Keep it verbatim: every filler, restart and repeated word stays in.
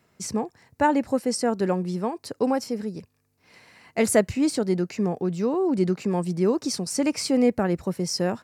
par les professeurs de langue vivante au mois de février. Elle s'appuie sur des documents audio ou des documents vidéo qui sont sélectionnés par les professeurs